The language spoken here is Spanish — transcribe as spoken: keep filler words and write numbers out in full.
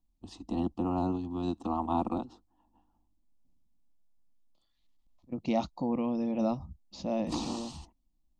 Si tienes el pelo largo, simplemente te lo amarras. Pero qué asco, bro, de verdad. O sea, eso.